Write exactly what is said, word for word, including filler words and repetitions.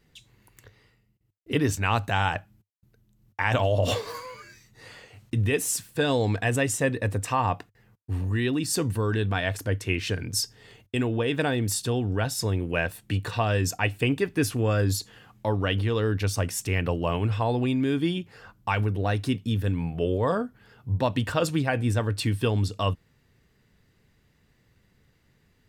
It is not that at all. This film, as I said at the top, really subverted my expectations in a way that I am still wrestling with, because I think if this was a regular, just like standalone Halloween movie, I would like it even more. But because we had these other two films of